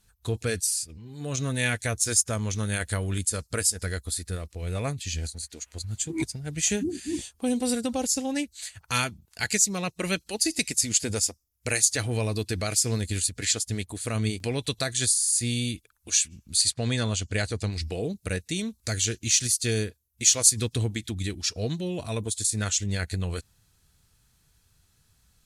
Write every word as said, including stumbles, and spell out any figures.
kopec, možno nejaká cesta, možno nejaká ulica, presne tak, ako si teda povedala, čiže ja som si to už poznačil, keď sa najbližšie pôjdem pozrieť do Barcelony. A, a keď si mala prvé pocity, keď si už teda sa presťahovala do tej Barcelony, keď už si prišla s tými kuframi, bolo to tak, že si už si spomínala, že priateľ tam už bol predtým, takže išli ste, išla si do toho bytu, kde už on bol, alebo ste si našli nejaké nové?